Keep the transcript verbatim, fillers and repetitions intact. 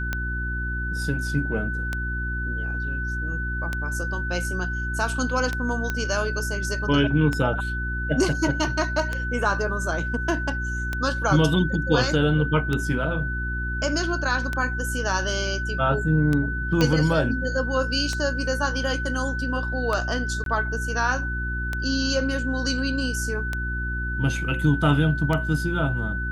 cento e cinquenta. Yeah, já, não, pá, sou tão péssima. Sabes quando tu olhas para uma multidão e consegues dizer quanto? Pois, não sabes. Exato, eu não sei. Mas pronto. Mas onde tu foste? Era no Parque da Cidade? É mesmo atrás do Parque da Cidade. É tipo. Ah, assim, tudo vermelho. Da Boa Vista, viras à direita na última rua antes do Parque da Cidade e é mesmo ali no início. Mas aquilo está dentro do Parque da Cidade, não é?